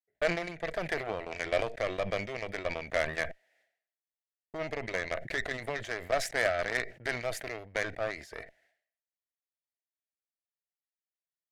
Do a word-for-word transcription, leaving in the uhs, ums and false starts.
hanno un importante ruolo nella lotta all'abbandono della montagna. Un problema che coinvolge vaste aree del nostro bel paese.